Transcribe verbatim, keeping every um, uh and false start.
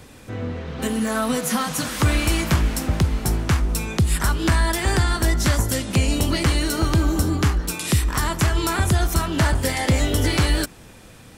But now it's hard to breathe. I'm not in love, it's just a game with you. I tell myself I'm not that into you.